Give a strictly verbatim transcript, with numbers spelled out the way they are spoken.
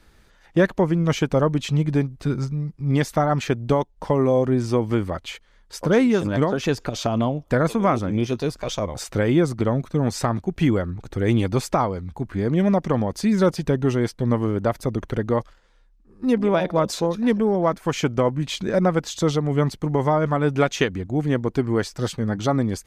Jak powinno się to robić? Nigdy nie staram się dokoloryzowywać. Stray jest grą... Jak coś jest kaszaną, teraz uważaj, mi, że to jest kaszaną. Stray jest grą, którą sam kupiłem, której nie dostałem. Kupiłem ją na promocji z racji tego, że jest to nowy wydawca, do którego nie było, nie łatwo, nie było łatwo się dobić. Ja nawet szczerze mówiąc próbowałem, ale dla ciebie głównie, bo ty byłeś strasznie nagrzany, nie